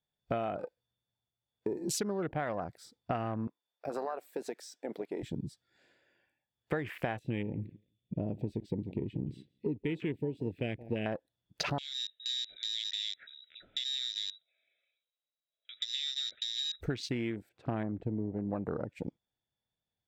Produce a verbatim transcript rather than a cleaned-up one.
Uh, similar to parallax, um, has a lot of physics implications. Very fascinating uh, physics implications. It basically refers to the fact that time. Perceive time to move in one direction.